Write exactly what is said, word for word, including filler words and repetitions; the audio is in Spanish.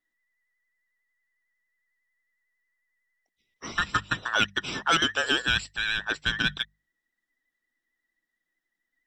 Este, este,